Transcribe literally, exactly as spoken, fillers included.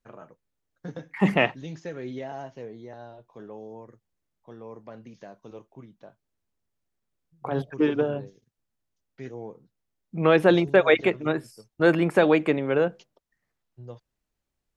raro. Link se veía, se veía color, color bandita, color curita. ¿Cuál era? Pero no es a Link's Awakening, no es, no es Link's Awakening, ¿verdad? No.